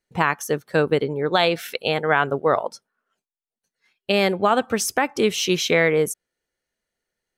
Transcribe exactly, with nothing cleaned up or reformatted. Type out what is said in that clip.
impacts of COVID in your life and around the world. And while the perspective she shared is